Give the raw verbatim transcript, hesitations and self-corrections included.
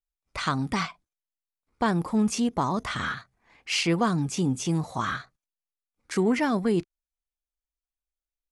唐代，半空积宝塔，十望尽精华，竹绕为